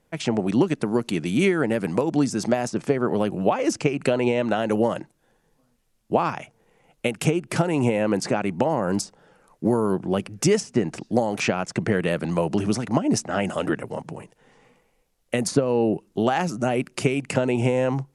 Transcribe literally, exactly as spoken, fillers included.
When we look at the Rookie of the Year and Evan Mobley's this massive favorite, we're like, why is Cade Cunningham nine to one? Why? And Cade Cunningham and Scotty Barnes were like distant long shots compared to Evan Mobley. He was like minus nine hundred at one point. And so last night, Cade Cunningham